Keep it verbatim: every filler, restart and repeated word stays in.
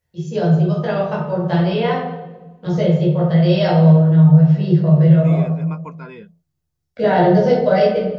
visión. Si vos trabajas por tarea, no sé si es por tarea o no, o es fijo, Sí, es, pero es más por tarea. claro, entonces por ahí te